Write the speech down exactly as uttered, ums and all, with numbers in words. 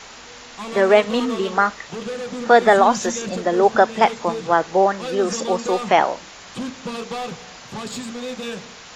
The renminbi marked further losses in the local platform while bond yields also fell.